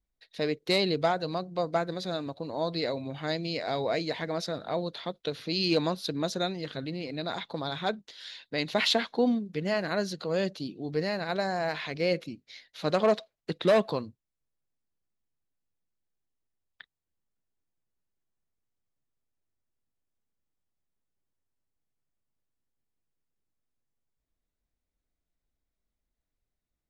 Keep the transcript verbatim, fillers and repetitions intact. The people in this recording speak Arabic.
فبالتالي بعد ما اكبر، بعد مثلا ما اكون قاضي او محامي او اي حاجه مثلا، او اتحط في منصب مثلا يخليني ان انا احكم على حد، ما ينفعش احكم بناء على ذكرياتي وبناء على حاجاتي. فده غلط اطلاقا.